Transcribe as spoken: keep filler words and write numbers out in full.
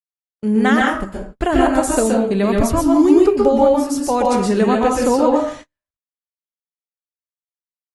nata para natação. Ele é uma pessoa muito boa nos esportes. Ele é uma pessoa